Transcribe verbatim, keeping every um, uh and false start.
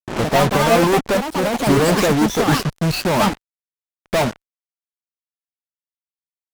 Por conta da luta durante a luta institucional. Então,